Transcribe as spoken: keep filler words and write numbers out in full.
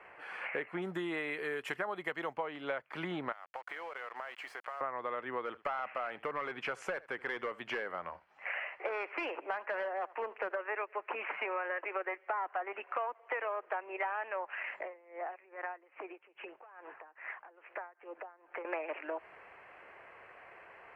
E quindi eh, cerchiamo di capire un po' il clima. Poche ore ormai ci separano dall'arrivo del Papa, intorno alle diciassette credo a Vigevano. Eh, sì, manca appunto davvero pochissimo all'arrivo del Papa. L'elicottero da Milano eh, arriverà alle sedici e cinquanta allo stadio Dante Merlo.